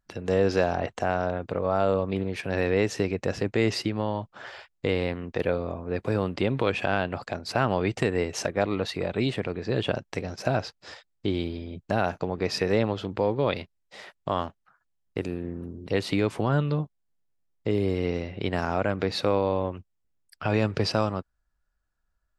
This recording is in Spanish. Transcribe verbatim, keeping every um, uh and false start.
¿Entendés? O sea, está probado mil millones de veces que te hace pésimo, em, pero después de un tiempo ya nos cansamos, ¿viste? De sacar los cigarrillos, lo que sea, ya te cansás. Y nada, como que cedemos un poco y bueno, él, él siguió fumando eh, y nada, ahora empezó, había empezado a notar